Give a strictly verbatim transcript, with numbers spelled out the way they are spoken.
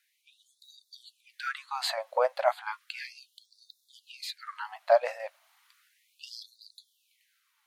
Histórico se encuentra flanqueado por dos líneas ornamentales de